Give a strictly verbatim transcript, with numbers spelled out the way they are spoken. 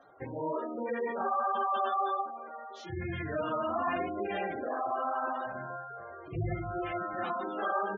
我知道是热爱点燃，天天向上。